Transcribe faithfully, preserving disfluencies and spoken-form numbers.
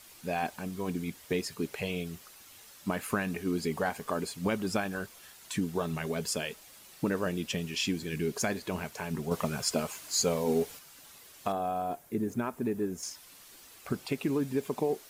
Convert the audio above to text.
that I'm going to be basically paying my friend who is a graphic artist and web designer to run my website. Whenever I need changes, she was going to do it because I just don't have time to work on that stuff. So uh, it is not that it is particularly difficult